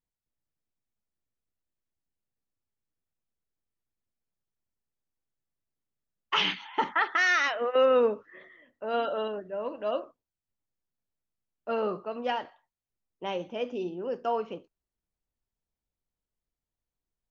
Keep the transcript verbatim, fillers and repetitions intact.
Ừ, ừ, ừ, đúng đúng. Ừ, công nhận. Này thế thì đúng rồi, tôi phải